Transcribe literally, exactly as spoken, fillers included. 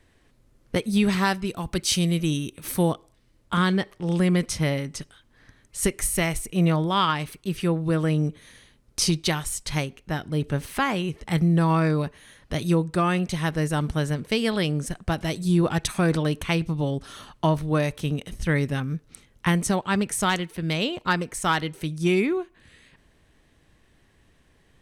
that you have the opportunity for unlimited success in your life if you're willing to just take that leap of faith and know that you're going to have those unpleasant feelings, but that you are totally capable of working through them. And so I'm excited for me. I'm excited for you.